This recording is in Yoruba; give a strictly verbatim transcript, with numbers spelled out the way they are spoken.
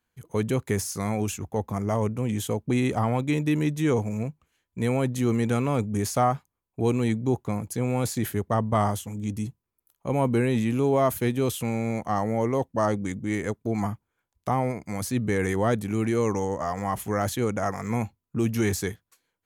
ọjọ́ kẹsàn-án oṣù kọkànlá ọdún yìí sọ pé àwọn géńdé méjì ọ̀hún ni wọ́n jí omidan náà gbé sá wọnú igbó kan tí wọ́n sì fipá bá a sùn gidi. ọmọbìnrin yìí ló wáá fẹjọ́ sun àwọn ọlọ́pàá agbègbè Epoma táwọn sì bẹ̀rẹ̀ ìwádìí lórí ọ̀rọ̀ àwọn afurasí ọ̀daràn náà lójú ẹsẹ̀.